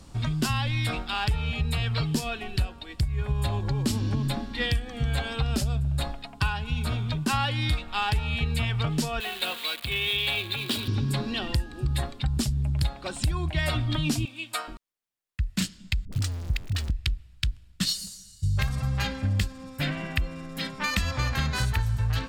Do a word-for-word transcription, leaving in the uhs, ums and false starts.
I, I never fall in love with you, girl. I, I, I never fall in love again, no. Cause you gave me